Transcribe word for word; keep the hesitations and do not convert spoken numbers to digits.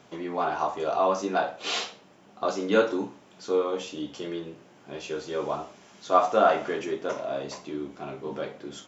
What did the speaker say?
maybe one and a half year. I was in like I was in year two, so she came in and she was year one. So after I graduated, I still kind of go back to school